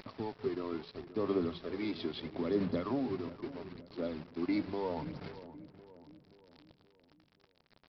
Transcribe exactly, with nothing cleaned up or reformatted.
pero el sector de los servicios y cuarenta rubros que moviliza el turismo